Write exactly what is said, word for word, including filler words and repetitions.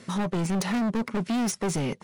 Hobbies and Home Book Reviews. Visit